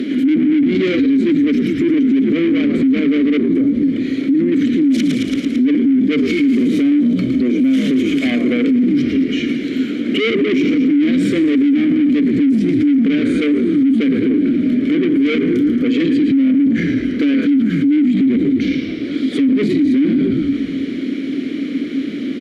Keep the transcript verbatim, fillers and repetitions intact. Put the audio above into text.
migliaia di infrastrutture private cidade agrícola e no investimento da reestruturação das nossas agroindústrias. Todos reconhecem a dinâmica que tem sido impressa no setor pelo governo, agentes económicos, técnicos e investigadores. São decisões